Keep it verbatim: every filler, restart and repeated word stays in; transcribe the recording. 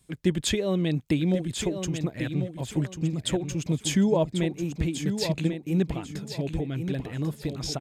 debuterede med en demo i to tusind atten og fulgte i to tusind tyve op med en E P med titlen Indebrændt, hvorpå man blandt andet finder